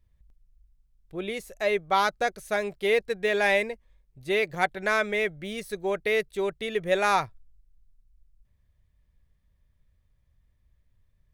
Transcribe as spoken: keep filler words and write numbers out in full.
Police एहि बातक सङ्केत देलनि जे घटनामे बीस गोटे चोटिल भेलाह।